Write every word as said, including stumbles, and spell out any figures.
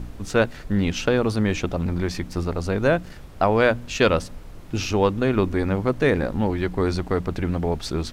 Це ніша, я розумію, що там не для всіх це зараз зайде, але ще раз, жодної людини в готелі, ну, якої, з якої потрібно було б